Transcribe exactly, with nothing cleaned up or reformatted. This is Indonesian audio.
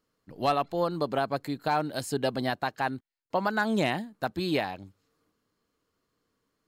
Walaupun beberapa quick count sudah menyatakan pemenangnya, tapi yang